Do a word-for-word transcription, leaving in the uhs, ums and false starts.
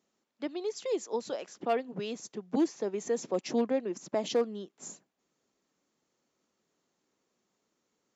The ministry is also exploring ways to boost services for children with special needs.